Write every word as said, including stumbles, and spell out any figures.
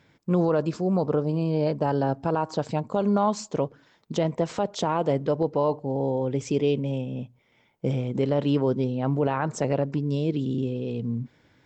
Nuvola di fumo provenire dal palazzo a fianco al nostro, gente affacciata e dopo poco le sirene eh, dell'arrivo di ambulanza, carabinieri e,